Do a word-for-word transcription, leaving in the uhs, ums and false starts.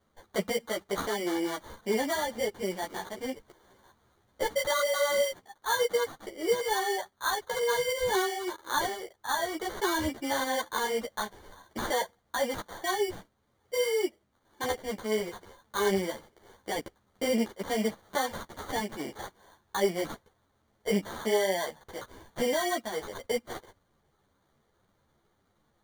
Tut besonnen, Nagazetü Gatafet. I just, you know, I don't know, I, I decided, you know, I, I, so I was so, I could do, I, like, from the first sentence, I was, it's, uh, you know what I did, it's,